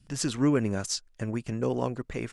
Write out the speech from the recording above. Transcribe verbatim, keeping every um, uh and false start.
This is ruining us, and we can no longer pay